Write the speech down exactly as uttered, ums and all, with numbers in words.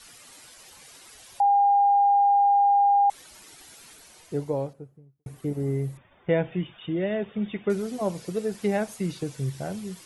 Eu gosto, assim, porque reassistir é sentir coisas novas toda vez que reassiste, assim, sabe?